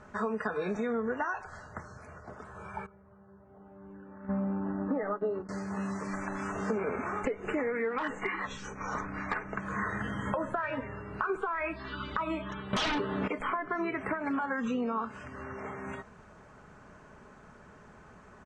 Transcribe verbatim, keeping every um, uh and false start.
Homecoming, do you remember that? Here, let me, let me take care of your mustache. Oh, sorry. I'm sorry. I, um, it's hard for me to turn the mother gene off.